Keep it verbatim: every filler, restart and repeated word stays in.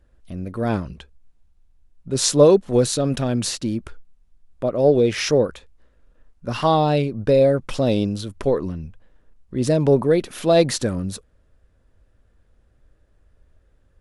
in the ground. The slope was sometimes steep, but always short. The high, bare plains of Portland resemble great flagstones